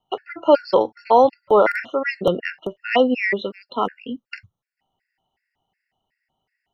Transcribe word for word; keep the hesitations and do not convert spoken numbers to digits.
The proposal called for a referendum after five years of autonomy.